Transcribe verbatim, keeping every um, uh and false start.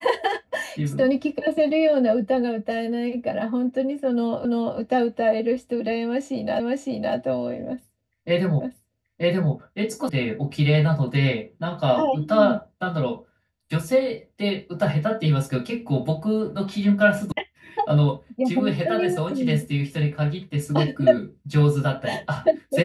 人に聞かせるような歌が歌えないから、本当にその、の歌歌える人羨ましいな、羨ましいなと思います。え、でも、え、でも、悦子ってお綺麗なので、なんかはい。歌、なんだろう、女性って歌下手って言いますけど、結構僕の基準からすると、あの、いや、自分下本当に、手です、音痴ですっうん。ていう人に限ってすごく上手だったり、あ、